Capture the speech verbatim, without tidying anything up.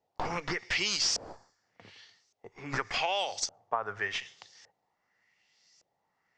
Can't get peace. He's appalled by the vision.